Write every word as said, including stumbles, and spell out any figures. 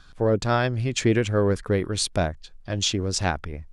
For a time he treated her with great respect, and she was happy.